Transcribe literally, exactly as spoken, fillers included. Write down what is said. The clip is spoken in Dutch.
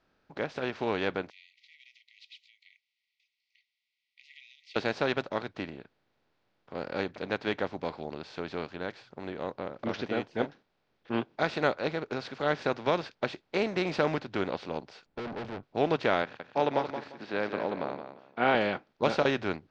Oké, stel je voor, jij bent. Zoals jij stel je bent Argentinië. Uh, je hebt net W K voetbal gewonnen, dus sowieso relax om nu uh, Argentinië te zijn. Hm. Als je nou, ik heb als je vraag gesteld, wat is, als je één ding zou moeten doen als land, om over honderd jaar allemachtig te zijn van allemaal. Ah ja. Wat ja. zou je doen?